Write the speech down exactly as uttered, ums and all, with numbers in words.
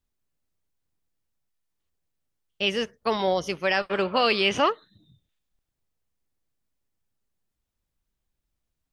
Eso es como si fuera brujo y eso.